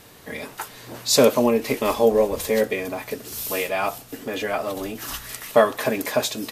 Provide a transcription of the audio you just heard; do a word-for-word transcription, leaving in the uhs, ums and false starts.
There we go. So if I wanted to take my whole roll of TheraBand, I could lay it out, measure out the length. If I were cutting custom